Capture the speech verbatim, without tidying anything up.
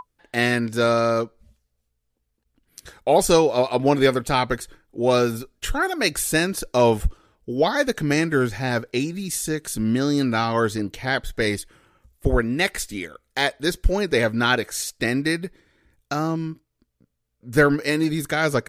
And uh, also, uh, one of the other topics was trying to make sense of why the Commanders have eighty-six million dollars in cap space for next year. At this point, they have not extended um, their, any of these guys. Like